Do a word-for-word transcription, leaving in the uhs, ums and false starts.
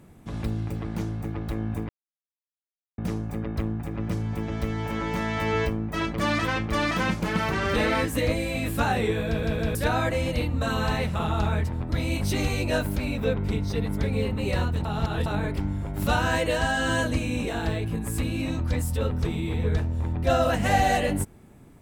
There's a fire starting in my heart, reaching a fever pitch and it's bringing me out the dark. Finally I can see you crystal clear. Go ahead and